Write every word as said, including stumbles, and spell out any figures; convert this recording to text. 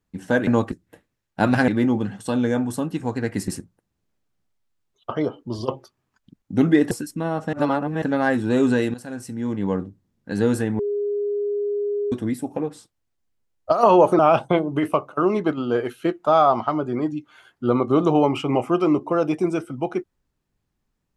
الفرق ان هو كسب. اهم حاجه بينه وبين الحصان اللي جنبه سنتي، فهو كده كسب. صحيح بالظبط. دول بيئة اسمها فاهم معلومات اللي انا عايزه، زيه زي مثلا سيميوني برضو، زيه زي اتوبيس وخلاص. اه هو في الع... بيفكروني بالإفيه بتاع محمد هنيدي لما بيقول له هو مش المفروض ان الكرة دي تنزل في البوكت.